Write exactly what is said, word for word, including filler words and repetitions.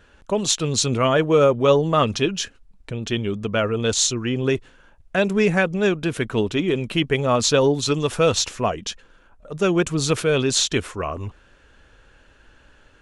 Constance and I were well mounted," continued the Baroness serenely, "and we had no difficulty in keeping ourselves in the first flight, though it was a fairly stiff run."